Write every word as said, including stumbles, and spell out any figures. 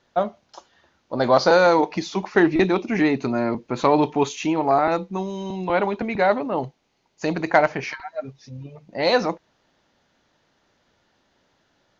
O negócio é o que suco fervia de outro jeito, né? O pessoal do postinho lá não, não era muito amigável, não. Sempre de cara fechada, assim. É, exato.